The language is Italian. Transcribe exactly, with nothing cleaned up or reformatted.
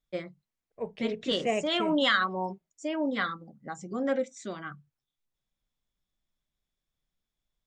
Ok, più Perché se secche. uniamo, se uniamo la seconda persona